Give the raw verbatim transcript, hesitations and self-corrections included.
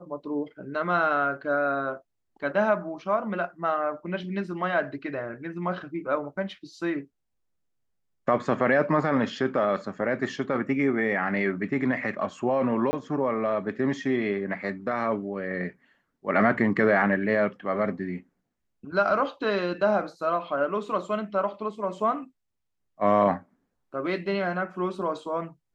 مطروح، انما ك كدهب وشرم لا، ما كناش بننزل ميه قد كده يعني، بننزل ميه خفيف قوي، ما كانش في الصيف. طب سفريات مثلا الشتاء، سفريات الشتاء بتيجي ب- يعني بتيجي ناحية أسوان والأقصر، ولا بتمشي ناحية دهب و... والأماكن كده يعني اللي هي بتبقى برد دي؟ لا رحت دهب الصراحه، يا الاقصر اسوان. انت رحت الاقصر اسوان؟ اه. طب ايه الدنيا هناك في الاقصر واسوان؟